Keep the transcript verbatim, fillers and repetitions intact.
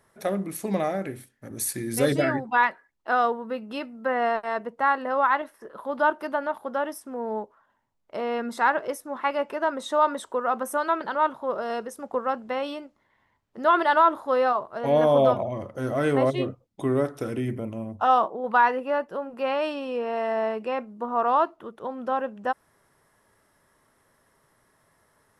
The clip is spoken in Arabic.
بتعمل بالفول، ما انا عارف، بس ازاي ماشي. بقى؟ وبعد اه وبتجيب آه، بتاع اللي هو عارف خضار كده، نوع خضار اسمه آه، مش عارف اسمه حاجة كده، مش هو مش كرات، بس هو نوع من انواع الخ... آه، اسمه كرات باين. نوع من انواع الخيار اه، الخضار. آه، ايوه ماشي. ايوه، كرات تقريبا، اه. اه وبعد كده تقوم جاي آه، جايب بهارات، وتقوم ضارب ده